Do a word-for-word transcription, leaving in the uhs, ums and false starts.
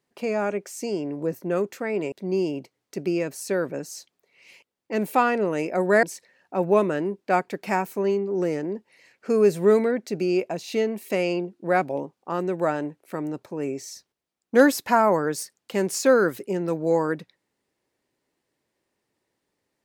chaotic scene with no training need to be of service. And finally, a rare a woman, Doctor Kathleen Lynn, who is rumored to be a Sinn Féin rebel on the run from the police. Nurse Powers can serve in the ward